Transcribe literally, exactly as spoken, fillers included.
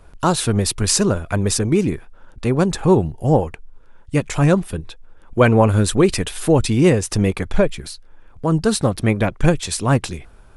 As for Miss Priscilla and Miss Amelia, they went home awed, yet triumphant. When one has waited forty years to make a purchase, one does not make that purchase lightly.